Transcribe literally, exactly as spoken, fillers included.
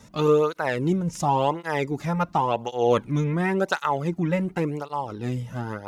เออแต่นี่มันซ้อมไงกูแค่มาต่อบทมึงแม่งก็จะเอาให้กูเล่นเต็มตลอดเลยห่า